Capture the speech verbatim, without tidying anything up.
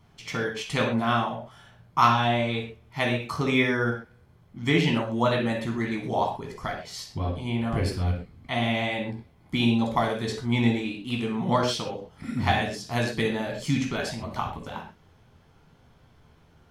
church till now, I had a clear vision of what it meant to really walk with Christ. Wow. You know, praise God. And being a part of this community even more so has has been a huge blessing on top of that.